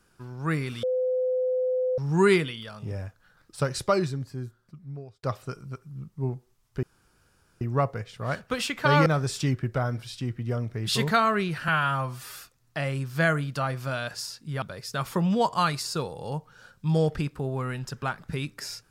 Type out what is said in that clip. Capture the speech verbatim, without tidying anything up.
really, really young. Yeah. So expose them to more stuff that, that will be rubbish, right? But Shikari, another stupid band for stupid young people. Shikari have a very diverse young base. Now, from what I saw, more people were into Black Peaks